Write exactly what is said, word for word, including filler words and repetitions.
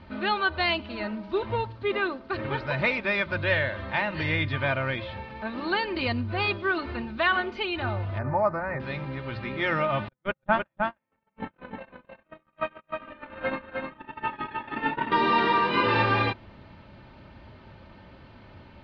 Vilma Bankian, boop-boop-be-doop. It was the heyday of the dare and the age of adoration. Of Lindy and Babe Ruth and Valentino. And more than anything, it was the era of good time.